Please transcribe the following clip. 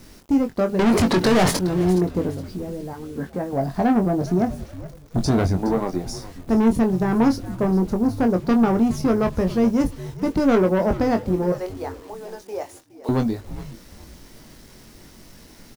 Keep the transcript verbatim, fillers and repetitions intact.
director del Instituto de Astronomía y Meteorología de la Universidad de Guadalajara. Muy buenos días. Muchas gracias, muy buenos días. También saludamos con mucho gusto al doctor Mauricio López Reyes, meteorólogo operativo del I A M. Muy buenos días. Muy buen día.